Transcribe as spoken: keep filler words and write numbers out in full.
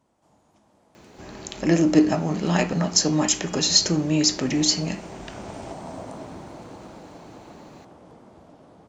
A little bit I won't lie, but not so much because it's still me who's producing it.